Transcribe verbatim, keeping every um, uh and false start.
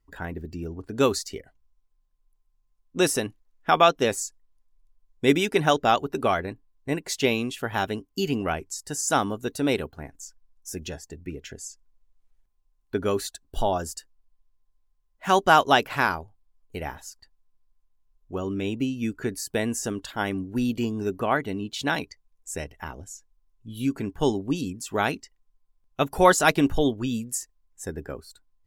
kind of a deal with the ghost here. Listen, how about this? Maybe you can help out with the garden in exchange for having eating rights to some of the tomato plants, suggested Beatrice. The ghost paused. Help out like how? It asked. Well, maybe you could spend some time weeding the garden each night, said Alice. You can pull weeds, right? Of course I can pull weeds, said the ghost.